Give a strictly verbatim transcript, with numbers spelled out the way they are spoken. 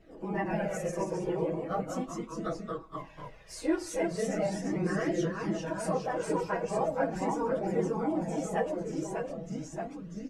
on appelle ces embryons un type un. Sur cette deuxième image, le pourcentage de fragments représente environ dix à dix à dix à dix.